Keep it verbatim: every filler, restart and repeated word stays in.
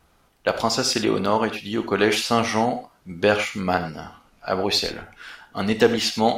La princesse Éléonore étudie au collège Saint-Jean Berchmans à Bruxelles, un établissement